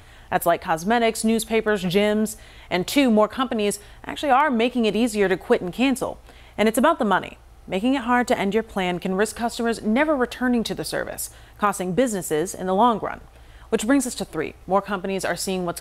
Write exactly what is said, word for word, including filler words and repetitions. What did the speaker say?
That's like cosmetics, newspapers, gyms, and two more companies actually are making it easier to quit and cancel. And it's about the money. Making it hard to end your plan can risk customers never returning to the service, costing businesses in the long run. Which brings us to three. More companies are seeing what's